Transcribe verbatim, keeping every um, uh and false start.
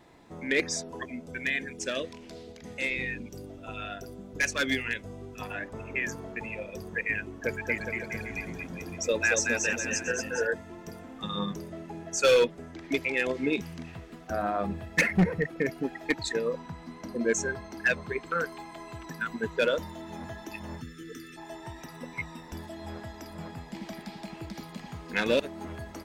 mix from the man himself, and uh, that's why we don't have uh, his video for him, because it's his so last last um so me hang out with me, um chill and listen, have a great time. And I'm gonna shut up. And I love it.